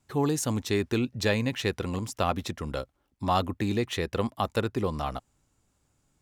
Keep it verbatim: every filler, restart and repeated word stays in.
ഐഹോളെ സമുച്ചയത്തിൽ ജൈന ക്ഷേത്രങ്ങളും സ്ഥാപിച്ചിട്ടുണ്ട്, മാഗുട്ടിയിലെ ക്ഷേത്രം അത്തരത്തിലൊന്നാണ്.